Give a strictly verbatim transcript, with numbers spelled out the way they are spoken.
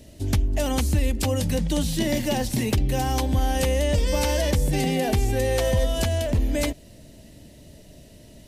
Eu não sei porque tu chegaste calma e parecia ser